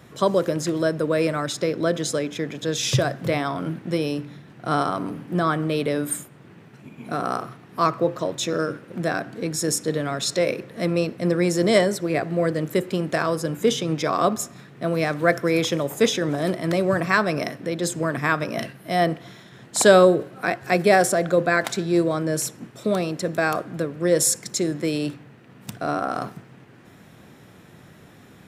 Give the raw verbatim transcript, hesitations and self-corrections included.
Republicans who led the way in our state legislature to just shut down the um, non-native uh, aquaculture that existed in our state. I mean, and the reason is we have more than fifteen thousand fishing jobs, and we have recreational fishermen, and they weren't having it. They just weren't having it. And so I, I guess I'd go back to you on this point about the risk to the uh,